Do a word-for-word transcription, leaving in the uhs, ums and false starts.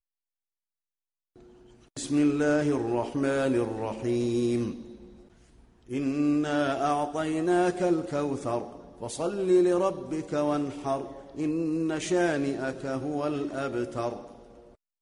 بسم الله الرحمن الرحيم إنا أعطيناك الكوثر فصل لربك وانحر إن شانئك هو الأبتر.